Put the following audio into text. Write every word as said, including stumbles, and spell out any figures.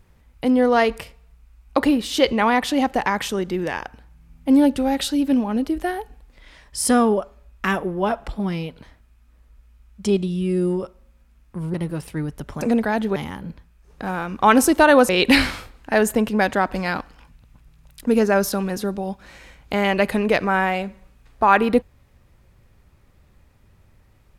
And you're like, okay, shit, now I actually have to actually do that. And you're like, do I actually even want to do that? So at what point did you really go through with the plan? I'm going to graduate. Um, honestly thought I was eight. I was thinking about dropping out because I was so miserable and I couldn't get my body to